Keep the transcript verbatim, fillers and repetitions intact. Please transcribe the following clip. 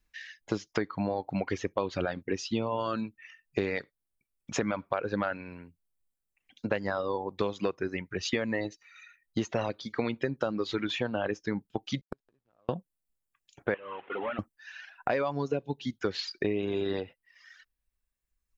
Entonces estoy como, como que se pausa la impresión, eh, se me han, par- se me han dañado dos lotes de impresiones y he estado aquí como intentando solucionar, estoy un poquito, estresado, pero, pero bueno, ahí vamos de a poquitos. Eh,